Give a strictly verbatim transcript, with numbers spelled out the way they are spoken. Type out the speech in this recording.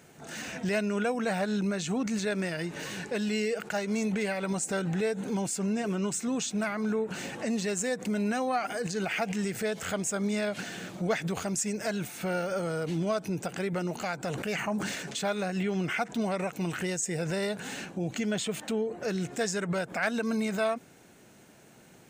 لأنه لولا هالمجهود الجماعي اللي قايمين به على مستوى البلاد ما وصلنا ما نوصلوش نعملوا إنجازات من نوع الحد اللي فات خمسمائة وواحد وخمسين ألف مواطن تقريبا وقع تلقيحهم. إن شاء الله اليوم نحطموا هالرقم القياسي هذايا، وكما شفتوا التجربة تعلم النظام.